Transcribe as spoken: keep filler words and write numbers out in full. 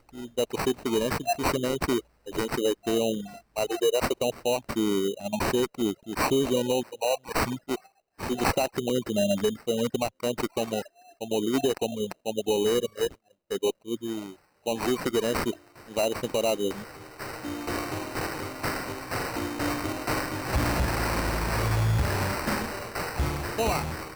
que da terceira segurança dificilmente a gente vai ter um, uma liderança tão forte, a não ser que, que seja um novo nome assim, que se destaque muito, né? Mas ele foi muito marcante como, como líder, como, como goleiro mesmo, pegou tudo e conduziu o Figueirense em várias temporadas. Né? Vamos lá.